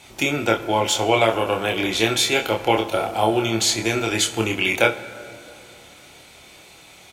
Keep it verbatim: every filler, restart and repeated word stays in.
Tint de qualsevol error o negligència que porta a un incident de disponibilitat